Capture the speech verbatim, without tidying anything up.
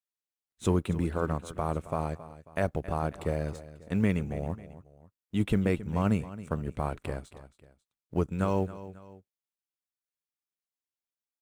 so it can be heard on Spotify, Apple Podcasts, and many more. You can make money from your podcast with no